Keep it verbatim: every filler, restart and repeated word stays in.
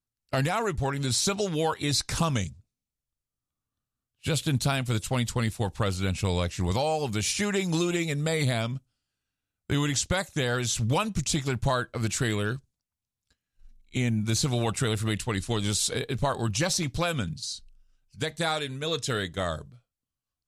are now reporting that civil war is coming just in time for the twenty twenty-four presidential election. With all of the shooting, looting, and mayhem they would expect there is one particular part of the trailer in the Civil War trailer for May twenty-fourth. There's a part where Jesse Plemons, decked out in military garb,